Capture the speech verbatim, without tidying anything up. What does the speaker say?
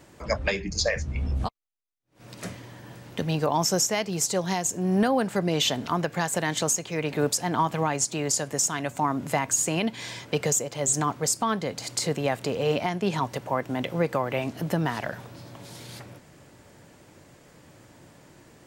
mag-apply dito sa F A A. Domingo also said he still has no information on the Presidential Security Group's unauthorized use of the Sinopharm vaccine because it has not responded to the F D A and the Health Department regarding the matter.